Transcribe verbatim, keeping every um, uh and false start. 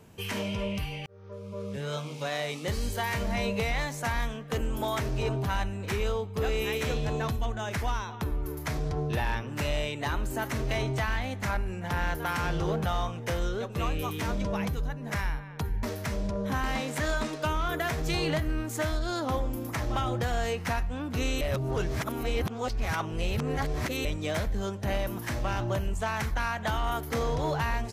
Đường về Ninh Giang hay ghé sang Kinh Môn Kim Thành yêu quý. Thành Đông bao đời qua. Làng nghề Nam Sách cây trái Thanh Hà, ta lúa non tứ kỳ. Giọng nói ngọt ngào như vải từ Thanh Hà. Hải Dương có đất chi linh sử hùng, bao đời khắc ghi miết muốt ngàm nghiêm khi nhớ thương thêm và bình gian ta đó cứu an.